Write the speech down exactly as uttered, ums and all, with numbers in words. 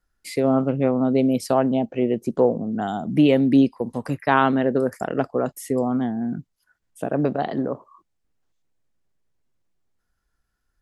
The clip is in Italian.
Perché uno dei miei sogni è aprire tipo un B and B con poche camere dove fare la colazione, sarebbe bello.